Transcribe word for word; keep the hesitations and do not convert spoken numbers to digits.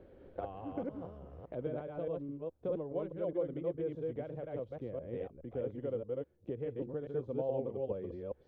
Uh, and then I tell them, well, tell them, what if you don't go into the media business, you got to have tough skin, because you're going to get hit with criticism all over the place.